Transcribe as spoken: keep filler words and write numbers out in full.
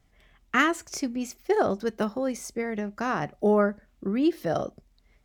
Ask to be filled with the Holy Spirit of God or refilled.